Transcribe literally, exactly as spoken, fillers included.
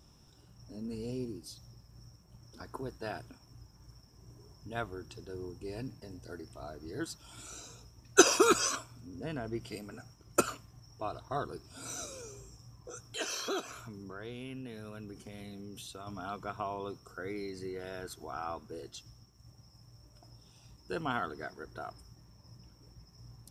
in the eighties. I quit that. Never to do again in thirty-five years. Then I became an bought a Harley. Brand new, and became some alcoholic, crazy ass wild bitch. Then my Harley got ripped off.